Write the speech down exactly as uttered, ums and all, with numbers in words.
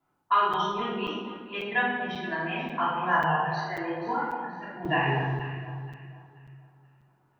El dos mil vint entra en funcionament el Pla de la Tercera Llengua a Secundària.